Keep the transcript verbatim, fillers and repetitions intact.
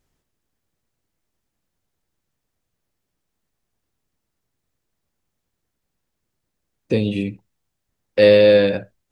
Entendi. É,